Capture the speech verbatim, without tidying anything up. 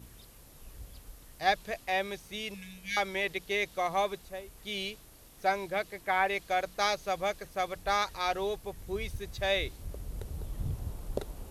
FMC Novamed के कहब छै कि सङ्घक कार्यकर्तासभक सबटा आरोप फुसि छै।